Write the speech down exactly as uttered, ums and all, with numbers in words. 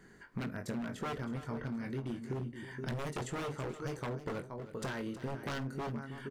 มันอาจจะมาช่วยทำให้เขาทำงานได้ดีขึ้นอันนี้จะช่วยเขาให้เขาเปิดใจได้กว้างขึ้น